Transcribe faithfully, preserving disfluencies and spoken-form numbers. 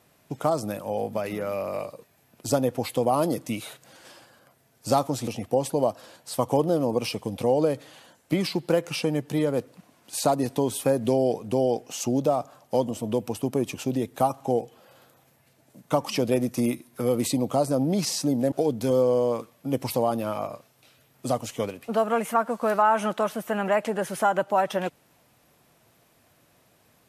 kazne ovaj, za nepoštovanje tih zakonskih poslova, svakodnevno vrše kontrole, pišu prekršajne prijave, sad je to sve do, do suda, odnosno do postupajućeg sudije, kako, kako će odrediti visinu kazne, mislim ne, od nepoštovanja zakonskih odredbi. Dobro, ali svakako je važno to što ste nam rekli da su sada pojačane